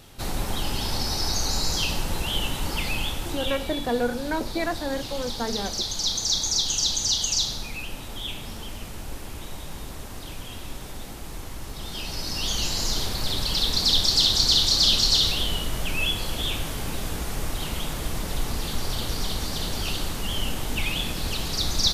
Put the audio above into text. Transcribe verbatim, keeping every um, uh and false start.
Impresionante el calor, no quiero saber cómo está allá.